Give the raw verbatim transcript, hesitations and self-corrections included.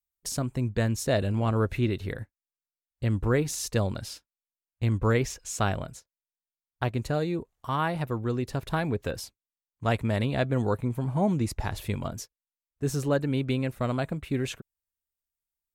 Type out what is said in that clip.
something Ben said and want to repeat it here. Embrace stillness. Embrace silence. I can tell you, I have a really tough time with this. Like many, I've been working from home these past few months. This has led to me being in front of my computer screen